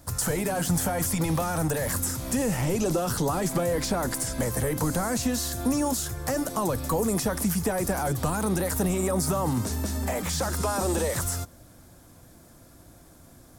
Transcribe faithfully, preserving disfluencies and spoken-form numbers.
tweeduizend vijftien in Barendrecht. De hele dag live bij Exact. Met reportages, nieuws en alle koningsactiviteiten uit Barendrecht en Heerjansdam. Exact Barendrecht.